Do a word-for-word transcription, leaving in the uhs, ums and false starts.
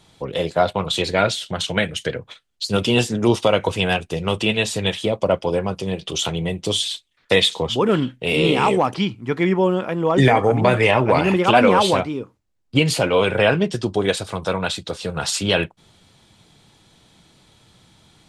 El gas, bueno, si es gas, más o menos, pero si no tienes luz para cocinarte, no tienes energía para poder mantener tus alimentos frescos, Bueno, n- ni agua eh, aquí. Yo que vivo en lo la alto, a mí, bomba de a mí no me agua, llegaba ni claro, o agua, sea, tío. piénsalo, ¿realmente tú podrías afrontar una situación así al